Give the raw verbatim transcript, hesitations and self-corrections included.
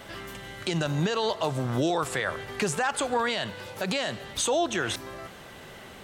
in the middle of warfare, because that's what we're in. Again, soldiers,